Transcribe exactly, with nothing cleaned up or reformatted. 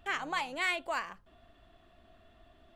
หาใหม่ง่ายกว่า